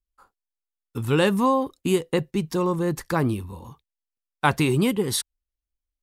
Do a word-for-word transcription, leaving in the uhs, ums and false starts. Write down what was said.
Vlevo je epitelové tkanivo a ty hnědé